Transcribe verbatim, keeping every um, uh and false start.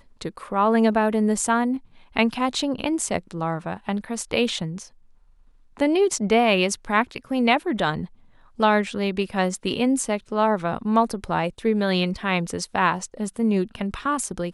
to crawling about in the sun and catching insect larvae and crustaceans. The newt's day is practically never done, largely because the insect larvae multiply three million times as fast as the newt can possibly